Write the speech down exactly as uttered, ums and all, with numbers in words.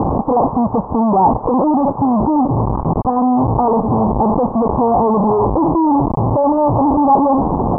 selection of fifteen works in order to give um, our listeners a bit of a clear overview. If you don't know anything about your